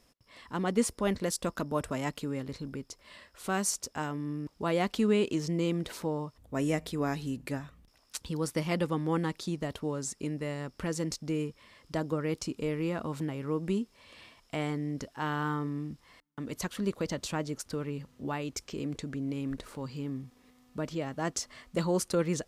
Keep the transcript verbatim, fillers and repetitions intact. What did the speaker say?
Um, at this point, let's talk about Wayaki Way a little bit. First, um, Wayaki Way is named for Wayaki wa Higa. He was the head of a monarchy that was in the present-day Dagoretti area of Nairobi. And um, um, it's actually quite a tragic story why it came to be named for him. But yeah, that the whole story is